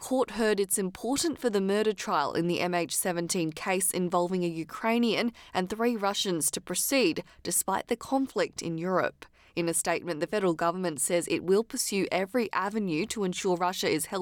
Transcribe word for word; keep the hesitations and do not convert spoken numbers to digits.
court heard it's important for the murder trial in the M H seventeen case involving a Ukrainian and three Russians to proceed despite the conflict in Europe. In a statement, the federal government says it will pursue every avenue to ensure Russia is held